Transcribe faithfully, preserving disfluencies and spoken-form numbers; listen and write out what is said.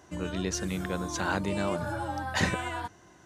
relation इन गर्न चाहदिन भने